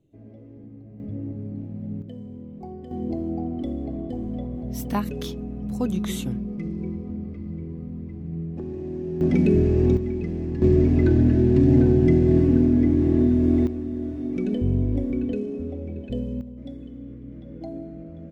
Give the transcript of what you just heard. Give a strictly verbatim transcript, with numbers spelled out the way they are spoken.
Stark Productions.